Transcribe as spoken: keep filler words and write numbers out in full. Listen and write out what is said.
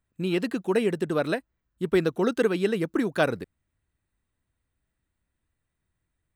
நீ எதுக்கு குடை எடுத்துட்டு வரல? இப்ப இந்த கொளுத்துற வெயில்ல எப்படி உக்கார்றது?